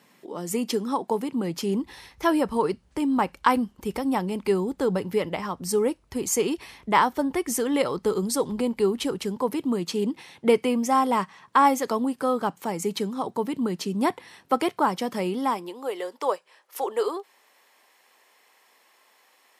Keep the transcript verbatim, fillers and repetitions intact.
di chứng hậu covid mười chín. Theo Hiệp hội Tim mạch Anh, thì các nhà nghiên cứu từ Bệnh viện Đại học Zurich, Thụy Sĩ đã phân tích dữ liệu từ ứng dụng nghiên cứu triệu chứng covid mười chín để tìm ra là ai sẽ có nguy cơ gặp phải di chứng hậu covid mười chín nhất, và kết quả cho thấy là những người lớn tuổi, phụ nữ,